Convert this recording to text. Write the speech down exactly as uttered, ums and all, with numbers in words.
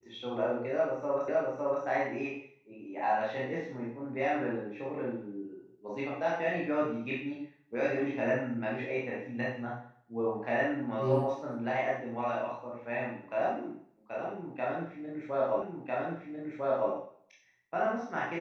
الشغل أوي كده، بس هو بس كده بس هو بس عايز إيه، ي- علشان اسمه يكون بيعمل الشغل، الوظيفة بتاعته يعني، بيقعد يجيبني ويقعد يقول لي كلام ملوش أي تلاتين لازمة، و- وكلام معظمه مم. أصلا لا هيقدم ولا هيأخر، فاهم، وكلام وكلام كمان في منه شوية غلط كمان في منه شوية غلط. فأنا بسمع